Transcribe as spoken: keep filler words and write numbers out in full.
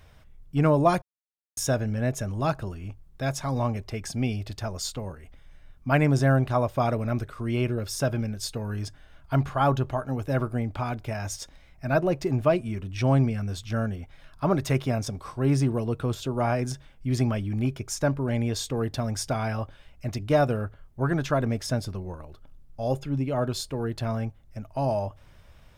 You know, a lot seven minutes, and luckily, that's how long it takes me to tell a story. My name is Aaron Califato, and I'm the creator of seven minute Stories. I'm proud to partner with Evergreen Podcasts, and I'd like to invite you to join me on this journey. I'm going to take you on some crazy roller coaster rides using my unique extemporaneous storytelling style, and together, we're going to try to make sense of the world, all through the art of storytelling and all